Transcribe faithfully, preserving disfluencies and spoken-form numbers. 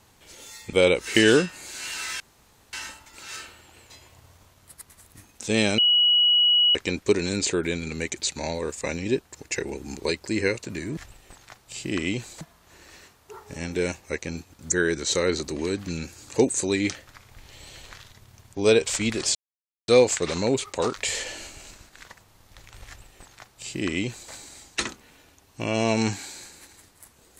that up here. Then I can put an insert in to make it smaller if I need it, which I will likely have to do. Key. And uh, I can vary the size of the wood and hopefully let it feed itself for the most part. Key. Um,